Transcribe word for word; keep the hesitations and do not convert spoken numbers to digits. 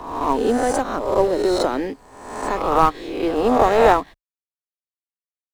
應該執行高嘅標準。法庭話，如同英國一樣，